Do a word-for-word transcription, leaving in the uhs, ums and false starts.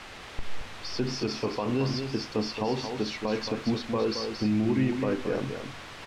Sitz des Verbandes ist das Haus des Schweizer Fußballs in Muri bei Bern.